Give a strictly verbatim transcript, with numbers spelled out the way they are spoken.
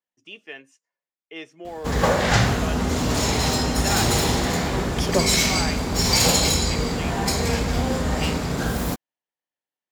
defense is more.